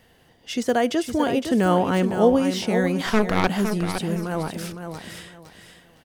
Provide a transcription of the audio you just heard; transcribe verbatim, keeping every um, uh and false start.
She said, I just she want said, you to know I am always sharing how God has used you in my life.